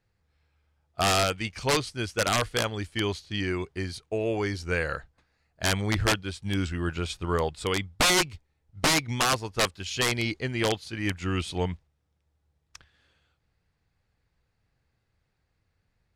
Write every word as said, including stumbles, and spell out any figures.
Uh, the closeness that our family feels to you is always there. And when we heard this news, we were just thrilled. So a big, big mazel tov to Shani in the old city of Jerusalem.